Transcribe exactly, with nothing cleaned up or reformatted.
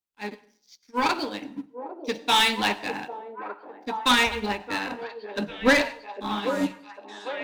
I'm struggling to find like a to find like a, a grip on